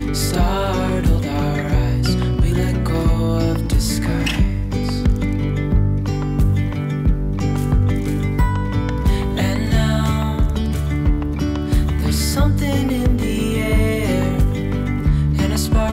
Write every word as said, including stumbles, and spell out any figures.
Startled our eyes, we let go of disguise. And now there's something in the air, and a spark